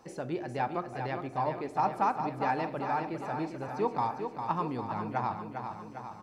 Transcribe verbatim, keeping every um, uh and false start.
सभी अध्यापक अध्यापिकाओं के साथ साथ विद्यालय परिवार के सभी सदस्यों का अहम योगदान रहा।